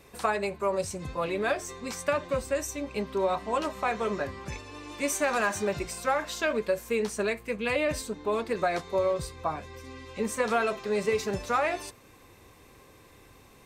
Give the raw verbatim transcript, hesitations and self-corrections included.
Finding promising polymers, we start processing into a hollow fiber membrane. These have an asymmetric structure with a thin selective layer supported by a porous part. In several optimization trials,